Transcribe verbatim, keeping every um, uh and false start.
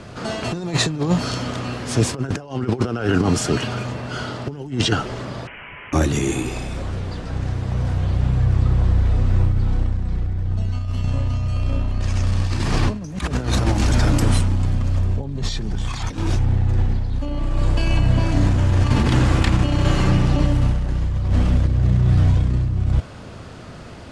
Ne demek şimdi bu? Ses bana devamlı buradan ayrılmamı söyle. Ona uyuyacağım. Ali. Bunu ne kadar zamandır tanıyorsun? on beş yıldır.